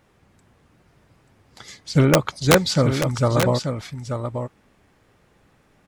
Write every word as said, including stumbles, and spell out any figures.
They locked themselves in the laboratory.